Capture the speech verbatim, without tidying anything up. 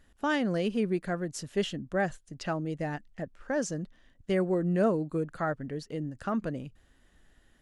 Finally, he recovered sufficient breath to tell me that, at present, there were no good carpenters in the company.